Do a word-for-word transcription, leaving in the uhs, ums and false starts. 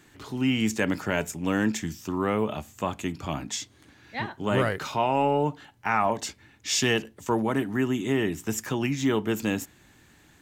Please, Democrats, learn to throw a fucking punch. Yeah. Like, right. Call out shit for what it really is. This collegial business.